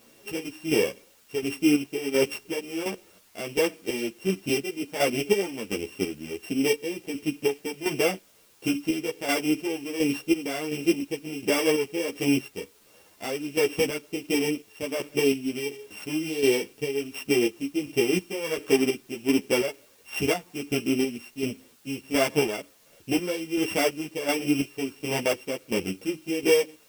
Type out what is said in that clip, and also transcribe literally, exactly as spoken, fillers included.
çalışıyor. Çalıştığı ülkeleri açıklanıyor. Ancak e, Türkiye'de bir faaliyeti olmadığını söylüyor. Şimdi en kritik nokta burada, Türkiye'de faaliyeti olduğuna ilişkin daha önce bir takım iddialar ortaya atılmıştı. Ayrıca Sedat Peker'in Sedat'la ilgili Suriye'ye teröristleri, Türk'ün terörist olarak kabul ettiği gruplara silah getirdiğine ilişkin itirafı var. Bununla ilgili savcılık herhangi bir soruşturma başlatmadı. Türkiye'de